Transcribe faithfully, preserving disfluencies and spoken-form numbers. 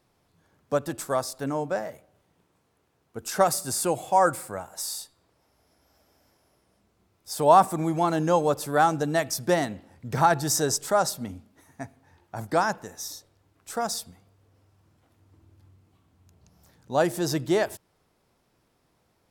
but to trust and obey. But trust is so hard for us. So often we want to know what's around the next bend. God just says, trust me. I've got this. Trust me. Life is a gift.